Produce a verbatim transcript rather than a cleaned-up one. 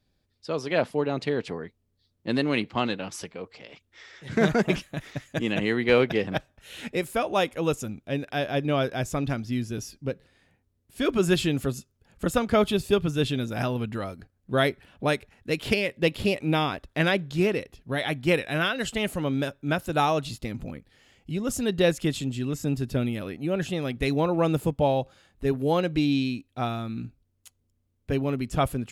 So I was like, yeah, four down territory. And then when he punted, I was like, okay, like, you know, here we go again. It felt like, listen, and I, I know I, I sometimes use this, but field position for for some coaches, field position is a hell of a drug, right? Like they can't they can't not, and I get it, right? I get it, and I understand from a me- methodology standpoint. You listen to Des Kitchens, you listen to Tony Elliott, you understand like they want to run the football, they want to be um, they want to be tough in the